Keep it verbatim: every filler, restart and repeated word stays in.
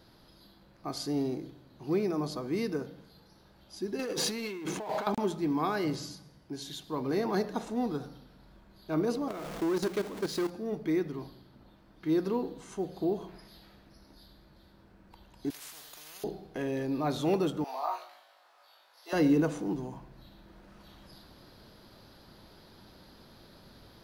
assim, ruim na nossa vida, se, de, se focarmos demais nesses problemas, a gente afunda. É a mesma coisa que aconteceu com Pedro. Pedro focou, ele focou é, nas ondas do mar, e aí ele afundou.